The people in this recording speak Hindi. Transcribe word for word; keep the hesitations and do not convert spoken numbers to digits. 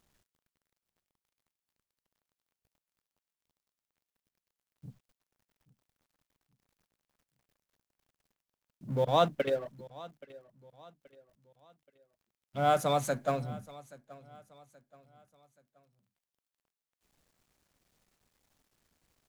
बहुत बढ़िया, बहुत बढ़िया, बहुत बढ़िया, बहुत बढ़िया। हाँ समझ सकता हूँ, हाँ समझ सकता हूँ, हाँ समझ सकता हूँ, हाँ समझ सकता हूँ।